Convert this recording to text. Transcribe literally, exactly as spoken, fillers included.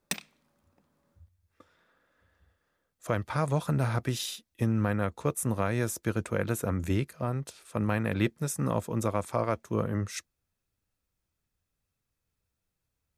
Vor ein paar Wochen, da habe ich in meiner kurzen Reihe Spirituelles am Wegrand von meinen Erlebnissen auf unserer Fahrradtour im